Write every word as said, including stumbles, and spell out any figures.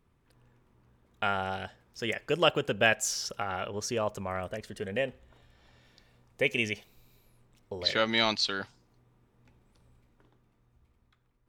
Uh, so yeah, good luck with the bets. Uh, we'll see y'all tomorrow. Thanks for tuning in. Take it easy. Later. Shove me on, sir.